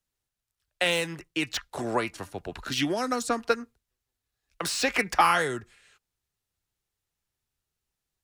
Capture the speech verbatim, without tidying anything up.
And it's great for football because you want to know something? I'm sick and tired